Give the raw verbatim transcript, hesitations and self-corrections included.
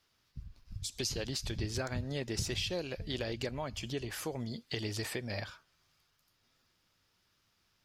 Spécialiste des araignées des Seychelles, il a également étudié les fourmis et les éphémères.